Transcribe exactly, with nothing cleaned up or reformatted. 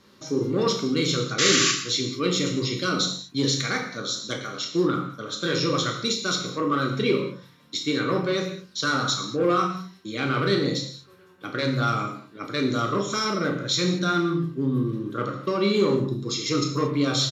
formós que uneix el talent, les influències musicals i els caràcters de cadascuna de les tres joves artistes que formen el trio, Cristina López, Sara Sambola i Ana Brenes. La Prenda Roja representen un repertori on composicions pròpies